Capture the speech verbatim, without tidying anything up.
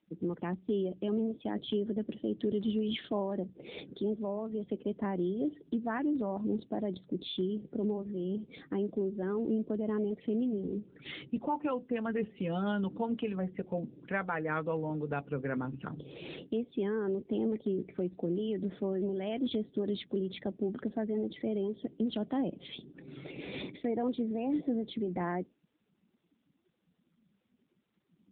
Democracia é uma iniciativa da Prefeitura de Juiz de Fora, que envolve as secretarias e vários órgãos para discutir, promover a inclusão e empoderamento feminino. E qual que é o tema desse ano? Como que ele vai ser trabalhado ao longo da programação? Esse ano, o tema que foi escolhido foi Mulheres Gestoras de Política Pública fazendo a diferença em J F. Serão diversas atividades